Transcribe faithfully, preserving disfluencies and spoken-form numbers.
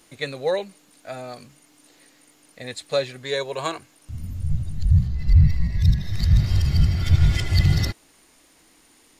in the world, um, and it's a pleasure to be able to hunt them.